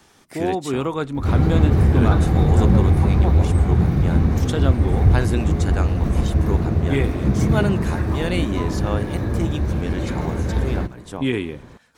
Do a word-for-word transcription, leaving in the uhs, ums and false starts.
그렇죠. 뭐 여러 가지 뭐 감면도 많고 고속도로 통행료 오십 퍼센트 감면, 주차장도 환승 주차장 뭐 팔십 퍼센트 감면, 예. 수많은 감면에 의해서 혜택이 구매를 자원하는 차종이란 말이죠. 예, 예.